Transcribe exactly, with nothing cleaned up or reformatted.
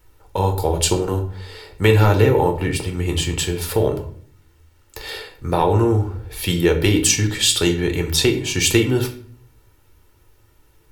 og gråtoner, men har lav opløsning med hensyn til form. Magno fire B tyk stribe M T systemet